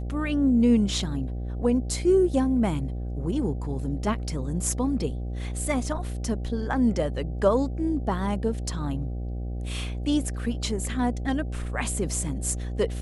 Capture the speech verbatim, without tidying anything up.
spring noonshine when two young men, we will call them Dactyl and Spondy, set off to plunder the golden bag of time. These creatures had an oppressive sense that